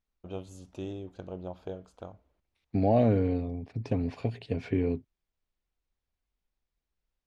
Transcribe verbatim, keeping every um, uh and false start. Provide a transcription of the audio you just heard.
bien visiter ou que tu aimerais bien faire, et cetera. Moi, euh, en fait, il y a mon frère qui a fait euh,